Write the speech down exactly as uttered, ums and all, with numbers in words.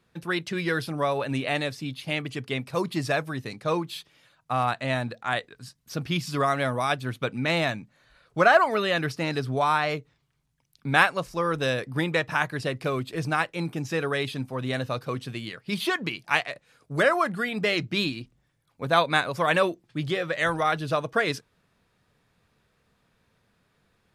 three, two years in a row in the N F C Championship game. Coach is everything. Coach uh, and I, some pieces around Aaron Rodgers. But, man, what I don't really understand is why Matt LaFleur, the Green Bay Packers head coach, is not in consideration for the N F L Coach of the Year. He should be. I, where would Green Bay be without Matt LaFleur? I know we give Aaron Rodgers all the praise.